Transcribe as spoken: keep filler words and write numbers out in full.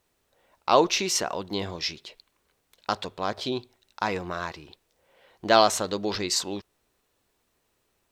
A učí sa od neho žiť. A to platí aj o Márii. Dala sa do Božej služby.